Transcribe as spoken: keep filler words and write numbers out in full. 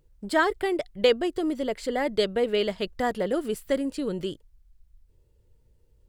జార్ఖండ్ డబ్బై తొమ్మిది లక్షల డబ్బై వేల హెక్టార్లలో విస్తరించి ఉంది.